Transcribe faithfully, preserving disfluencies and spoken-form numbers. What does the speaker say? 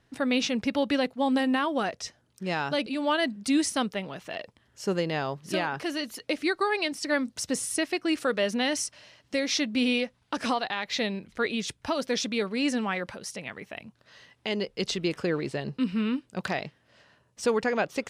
information, people will be like, well, then now what? Yeah. Like, you want to do something with it. So they know. So, yeah. Because it's if you're growing Instagram specifically for business, there should be a call to action for each post. There should be a reason why you're posting everything. And it should be a clear reason. Mm-hmm. Okay. So we're talking about